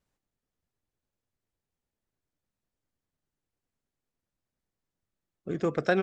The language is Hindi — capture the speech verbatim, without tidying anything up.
वही तो पता नहीं